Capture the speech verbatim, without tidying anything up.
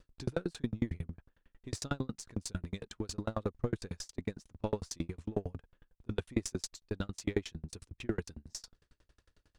To those who knew him, his silence concerning it was a louder protest against the policy of Laud than the fiercest denunciations of the Puritans.